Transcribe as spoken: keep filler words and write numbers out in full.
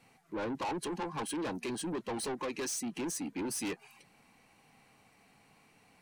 兩黨總統候選人競選活動數據嘅事件時表示，